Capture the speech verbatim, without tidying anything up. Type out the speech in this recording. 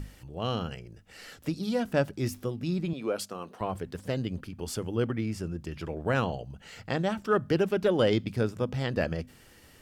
line. The E F F is the leading U S nonprofit defending people's civil liberties in the digital realm, and after a bit of a delay because of the pandemic,